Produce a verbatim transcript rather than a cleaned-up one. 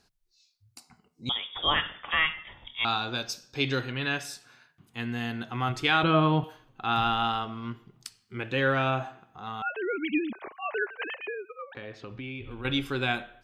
Uh, that's Pedro Jimenez. And then Amontillado, um, Madera. Uh, okay, so be ready for that